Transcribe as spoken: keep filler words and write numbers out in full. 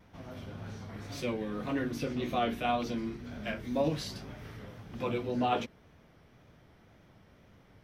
So we're one hundred seventy-five thousand at most, but it will modulate.